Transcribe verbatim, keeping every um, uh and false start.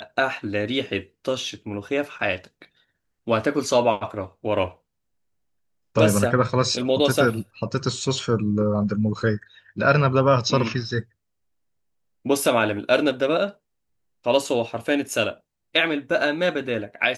احلى ريحه طشه ملوخيه في حياتك، وهتاكل صوابعك را- وراها. طيب بس انا يا كده عم خلاص الموضوع حطيت سهل. ال... حطيت الصوص في ال... عند الملوخيه. الارنب ده بقى هتصرف فيه امم ازاي؟ بص يا معلم، الارنب ده بقى خلاص هو حرفيا اتسلق. اعمل بقى ما بدالك، عايز